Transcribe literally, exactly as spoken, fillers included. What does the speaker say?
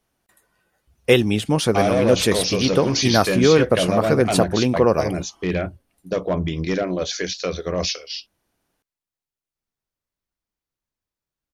Él mismo se denominó Chespirito y nació el personaje del Chapulín Colorado. En espera de quan vingueren les festes grosses.